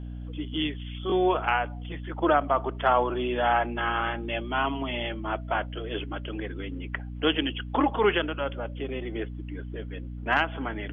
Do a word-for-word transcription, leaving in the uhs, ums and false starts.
kuti isu hatisi kuramba kutaurirana nemamwe mapato ezvematongerwo enyika. Ndo chinhu chikurukuru chandoda kuti vateereri vestudio seven nhasi manheru